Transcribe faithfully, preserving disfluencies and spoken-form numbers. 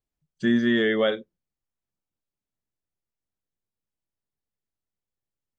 Sí, sí, igual.